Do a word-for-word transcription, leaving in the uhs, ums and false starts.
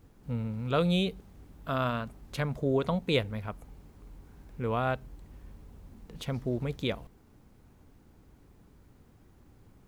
อืมแล้วงี้แชมพูต้องเปลี่ยนไหมครับหรือว่าแชมพูไม่เกี่ยว